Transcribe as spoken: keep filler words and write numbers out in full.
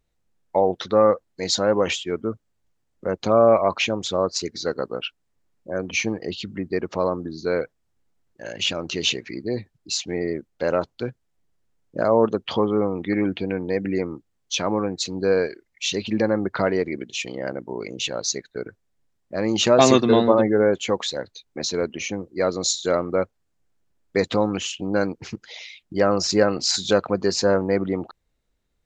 altıda mesai başlıyordu ve ta akşam saat sekize kadar. Yani düşün, ekip lideri falan bizde, yani şantiye şefiydi. İsmi Berat'tı. Ya orada tozun, gürültünün, ne bileyim, çamurun içinde şekillenen bir kariyer gibi düşün yani bu inşaat sektörü. Yani inşaat Anladım sektörü bana anladım. göre çok sert. Mesela düşün, yazın sıcağında betonun üstünden yansıyan sıcak mı desem, ne bileyim,